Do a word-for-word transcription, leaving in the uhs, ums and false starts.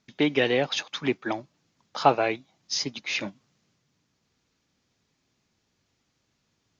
J P galère sur tous les plans, travail, séduction.